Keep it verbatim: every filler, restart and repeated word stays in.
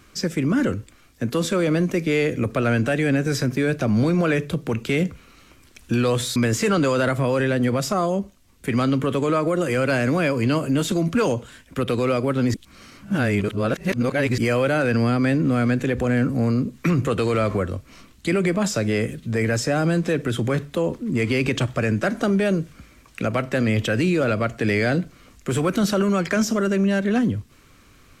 se firmaron. Entonces, obviamente que los parlamentarios en este sentido están muy molestos porque los convencieron de votar a favor el año pasado, firmando un protocolo de acuerdo, y ahora de nuevo, y no no se cumplió el protocolo de acuerdo ni y ahora de nuevamente, nuevamente le ponen un protocolo de acuerdo. ¿Qué es lo que pasa? Que desgraciadamente el presupuesto, y aquí hay que transparentar también la parte administrativa, la parte legal, el presupuesto en salud no alcanza para terminar el año.